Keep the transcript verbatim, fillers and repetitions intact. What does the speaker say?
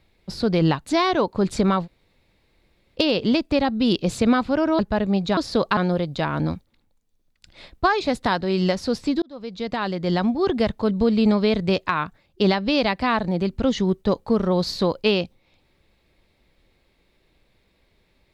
rosso della zero col semaforo e lettera B e semaforo rosso al parmigiano rosso a Reggiano. Poi c'è stato il sostituto vegetale dell'hamburger col bollino verde A e la vera carne del prosciutto col rosso E.